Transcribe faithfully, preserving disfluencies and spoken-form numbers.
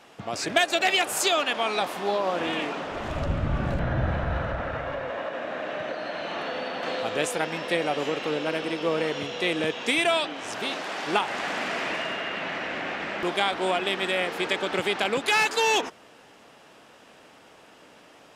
Basso in mezzo, deviazione, palla fuori. A destra Mintel, lato corto dell'area di rigore, Mintel, tiro, svilato. Lukaku al limite, finta e controfinta, Lukaku!